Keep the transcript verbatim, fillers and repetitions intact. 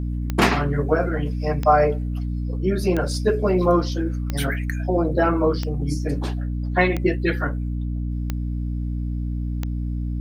on your weathering, and by using a stippling motion and a pulling down motion, you can kind of get different